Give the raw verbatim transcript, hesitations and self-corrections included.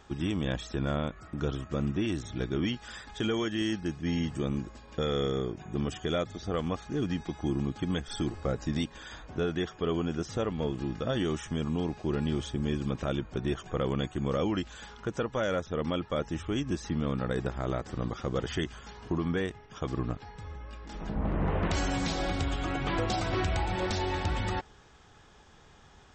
جی میاشتنه ګرځبندیز لګوي چې لوجه د دوی ژوند د مشکلاتو سره مخ دي او دوی په کورونو کې محصور پاتې دي. د دې خبرونه د سر موضوع ده. یو شمیر نور کورنی او سیمه‌یز مطالب په دې خبرونه کې مراوړي کتر پای را سره مل پاتې شوي د سیمه او نړۍ د حالاتو نه خبر شي. وړاندې خبرونه